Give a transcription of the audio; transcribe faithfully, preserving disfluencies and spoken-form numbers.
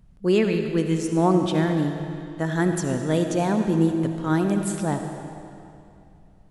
Wearied with his long journey, the hunter lay down beneath the pine and slept.